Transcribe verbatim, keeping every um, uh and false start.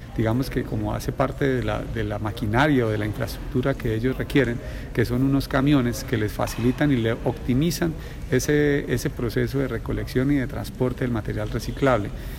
Digamos que como hace parte de la, de la maquinaria o de la infraestructura que ellos requieren, que son unos camiones que les facilitan y le optimizan ese, ese proceso de recolección y de transporte del material reciclable.